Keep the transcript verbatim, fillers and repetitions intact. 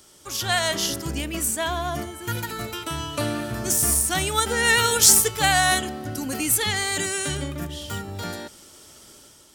Gesto de amizade, sem um adeus sequer tu me dizeres.